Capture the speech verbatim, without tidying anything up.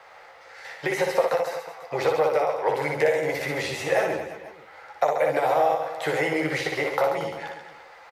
ليست فقط مجرد عضو دائم في مجلس الأمن أو أنها تهيمن بشكل قوي